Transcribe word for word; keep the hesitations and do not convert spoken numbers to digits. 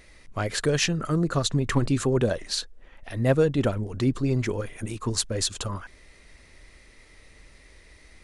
My excursion only cost me twenty-four days, and never did I more deeply enjoy an equal space of time.